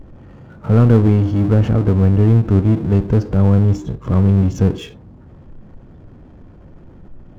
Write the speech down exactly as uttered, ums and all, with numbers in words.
Along the way, he brushed up the Mandarin to read latest Taiwanese farming research.